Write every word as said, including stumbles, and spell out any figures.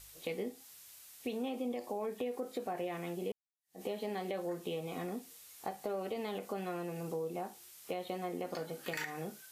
വെച്ചത്. പിന്നെ ഇതിൻ്റെ ക്വാളിറ്റിയെക്കുറിച്ച് പറയുകയാണെങ്കിൽ അത്യാവശ്യം നല്ല ക്വാളിറ്റി തന്നെയാണ്. അത്ര ഒരു നിലക്കൊന്നും അങ്ങനെയൊന്നും പോവില്ല. അത്യാവശ്യം നല്ല പ്രൊജക്റ്റ് തന്നെയാണ്.